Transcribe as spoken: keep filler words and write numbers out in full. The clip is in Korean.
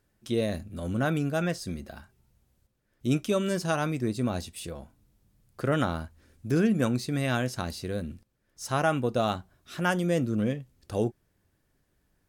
기에 너무나 민감했습니다. 인기 없는 사람이 되지 마십시오. 그러나 늘 명심해야 할 사실은 사람보다 하나님의 눈을 더욱